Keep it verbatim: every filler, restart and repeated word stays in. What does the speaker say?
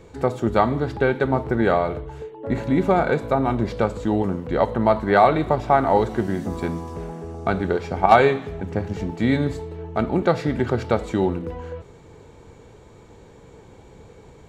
das zusammengestellte Material. Ich liefere es dann an die Stationen, die auf dem Materiallieferschein ausgewiesen sind, an die Wäscherei, den technischen Dienst, an unterschiedliche Stationen.